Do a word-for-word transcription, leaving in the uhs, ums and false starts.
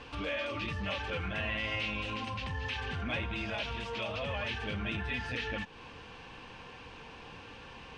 World is not for me. Maybe life just got away from me to take them.